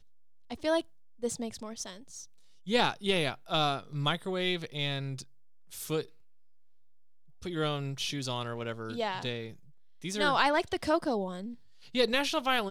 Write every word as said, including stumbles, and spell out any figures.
I feel like this makes more sense. Yeah, yeah, yeah. Uh, microwave and foot, put your own shoes on or whatever yeah. day. These are No, I like the cocoa one. Yeah, National Violin